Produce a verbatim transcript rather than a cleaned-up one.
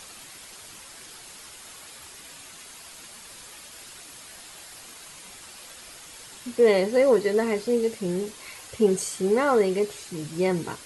对，所以我觉得还是一个挺挺奇妙的一个体验吧。